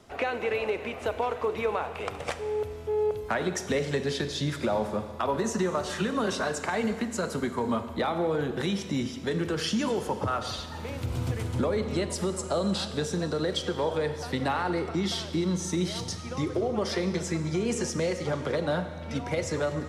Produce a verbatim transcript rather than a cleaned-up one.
Kan die Rene Pizza Porco Dio Make. Heiligsblechle, das ist jetzt schiefgelaufen. Aber wisst ihr, was schlimmer ist, als keine Pizza zu bekommen? Jawohl, richtig, wenn du das Giro verpasst. Leute, jetzt wird's ernst. Wir sind in der letzten Woche. Das Finale ist in Sicht. Die Oberschenkel sind Jesusmäßig am Brennen. Die Pässe werden